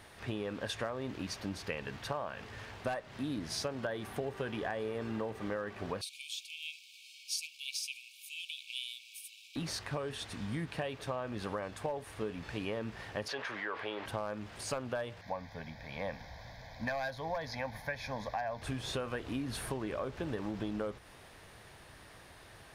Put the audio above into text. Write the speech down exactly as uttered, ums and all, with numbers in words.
p m Australian Eastern Standard Time. That is Sunday four thirty a m North America West Coast time, East Coast U K time is around twelve thirty p m and Central European time Sunday one thirty p m Now, as always, the Unprofessionals A L two server is fully open. There will be no